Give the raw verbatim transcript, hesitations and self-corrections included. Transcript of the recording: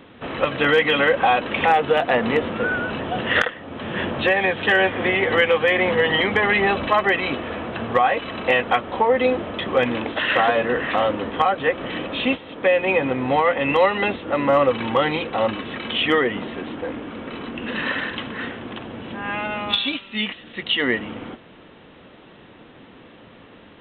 of the regular at Casa Anister. Jen is currently renovating her Newberry Hills property, right? And according to an insider on the project, she's spending a more enormous amount of money on the security system. She seeks security.